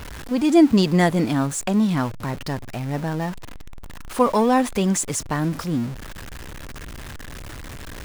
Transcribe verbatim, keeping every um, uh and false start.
We didn't need nothing else anyhow, piped up Arabella, for all our things is pan clean.